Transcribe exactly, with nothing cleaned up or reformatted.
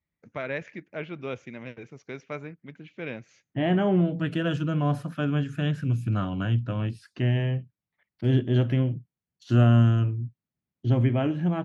Parece que ajudou, assim, né? Mas essas coisas fazem muita diferença. É, não, uma pequena ajuda nossa faz uma diferença no final, né? Então, isso que é. Eu, eu já tenho. Já, já ouvi vários relatos